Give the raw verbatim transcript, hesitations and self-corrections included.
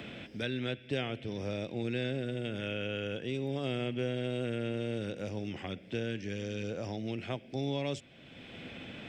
بل متعت هؤلاء وآباءهم حتى جاءهم الحق ورسول